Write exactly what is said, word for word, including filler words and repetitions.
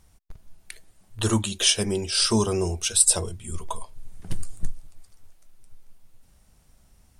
Drugi krzemień szurnął przez całe biurko.